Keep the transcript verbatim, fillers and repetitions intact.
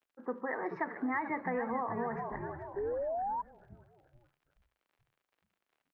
Утопилися в князя та його гостя.